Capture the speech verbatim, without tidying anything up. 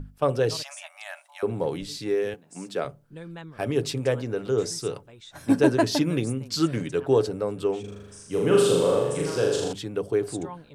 放在心里面有某一些我们讲还没有清干净的垃圾，你在这个心灵之旅的过程当中，有没有什么也是在重新的恢复